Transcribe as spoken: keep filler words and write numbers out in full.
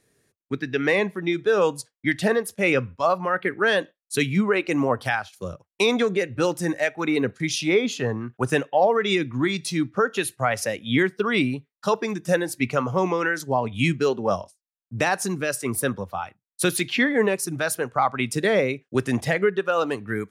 With the demand for new builds, your tenants pay above market rent, so you rake in more cash flow. And you'll get built-in equity and appreciation with an already agreed to purchase price at year three, helping the tenants become homeowners while you build wealth. That's investing simplified. So secure your next investment property today with Integra Development Group,